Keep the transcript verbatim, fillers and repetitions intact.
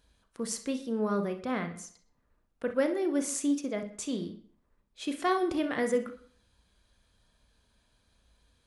for speaking while they danced, but when they were seated at tea, she found him as a